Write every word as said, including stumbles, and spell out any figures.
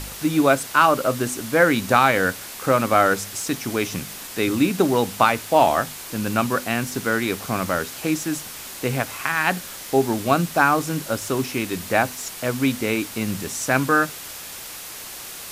the U S out of this very dire coronavirus situation. They lead the world by far in the number and severity of coronavirus cases. They have had over one thousand associated deaths every day in December.